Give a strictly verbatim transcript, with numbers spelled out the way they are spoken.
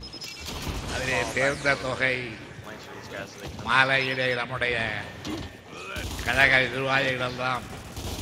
அதிலே சேர்ந்த தொகை மாலையிலே நம்முடைய கழக நிர்வாகிகளெல்லாம்